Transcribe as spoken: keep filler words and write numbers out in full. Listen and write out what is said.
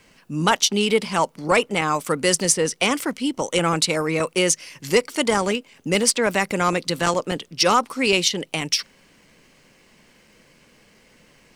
Much needed help right now for businesses and for people in Ontario is Vic Fedeli, Minister of Economic Development, Job Creation and Trade.